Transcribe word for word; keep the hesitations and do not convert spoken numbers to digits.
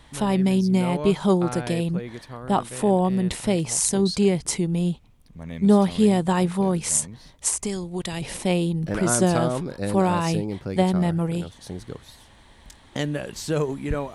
if I may ne'er behold again that form and face so dear to me, nor hear thy voice, still would I fain and preserve Tom, for I, I their memory. And uh, so, you know,